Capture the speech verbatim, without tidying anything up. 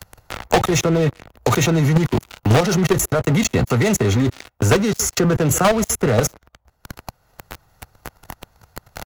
określony, określonych wyników. Możesz myśleć strategicznie. Co więcej, jeżeli zejdziesz z siebie ten cały stres,